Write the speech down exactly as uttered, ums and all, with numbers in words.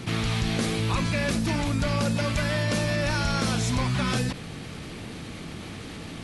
Aunque tú no lo veas, moja